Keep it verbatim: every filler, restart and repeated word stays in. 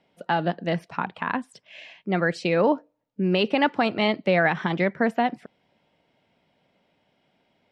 of this podcast. Number two, make an appointment. They are one hundred percent free.